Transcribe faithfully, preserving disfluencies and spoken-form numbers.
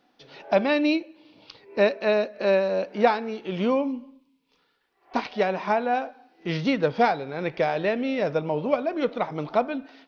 أماني آآ آآ يعني اليوم تحكي على حالة جديدة فعلا. أنا كإعلامي هذا الموضوع لم يطرح من قبل